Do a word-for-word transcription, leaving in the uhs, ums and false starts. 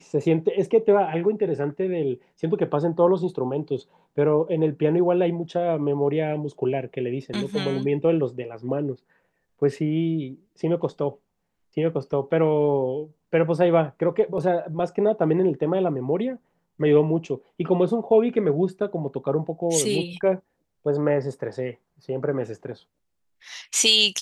Se siente, es que te va algo interesante del, siento que pasa en todos los instrumentos, pero en el piano igual hay mucha memoria muscular que le dicen, ¿no? Como el Ujú. movimiento de los de las manos. Pues sí, sí me costó, sí me costó, pero, pero pues ahí va. Creo que, o sea, más que nada también en el tema de la memoria me ayudó mucho. Y como es un hobby que me gusta, como tocar un poco de Sí. música, pues me desestresé, siempre me desestreso. Sí,